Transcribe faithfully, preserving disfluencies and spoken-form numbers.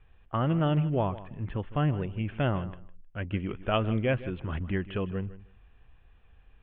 On and on he walked, until finally he found, I give you a thousand guesses, my dear children.